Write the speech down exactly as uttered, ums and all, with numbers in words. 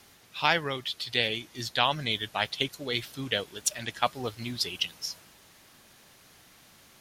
High Road today is dominated by takeaway food outlets and a couple of newsagents.